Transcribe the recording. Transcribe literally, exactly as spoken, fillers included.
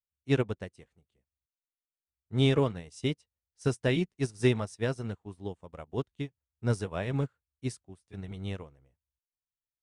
и робототехники. Нейронная сеть состоит из взаимосвязанных узлов обработки, называемых искусственными нейронами.